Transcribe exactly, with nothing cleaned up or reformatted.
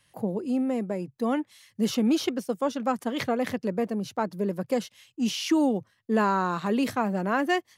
קוראים בעיתון, זה שמי שבסופו של דבר צריך ללכת לבית המשפט ולבקש אישור להליך ההאזנה הזה,